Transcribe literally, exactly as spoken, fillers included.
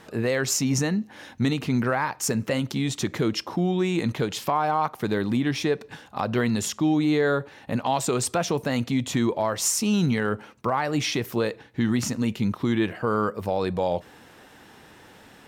their season. Many congrats and thank yous to Coach Cooley and Coach Fyock for their leadership uh, during the school year. And also a special thank you to our senior, Briley Shiflett, who recently concluded her volleyball.